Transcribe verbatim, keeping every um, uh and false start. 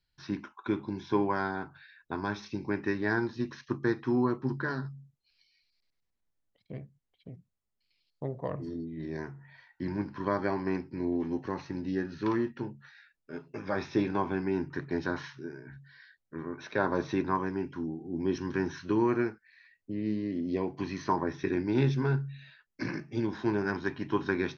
ciclo que começou há, há mais de cinquenta anos e que se perpetua por cá. Sim, sim, concordo. E, e muito provavelmente no, no próximo dia dezoito vai sair novamente, quem já se, se calhar vai sair novamente o, o mesmo vencedor e, e a oposição vai ser a mesma, e no fundo andamos aqui todos a gastar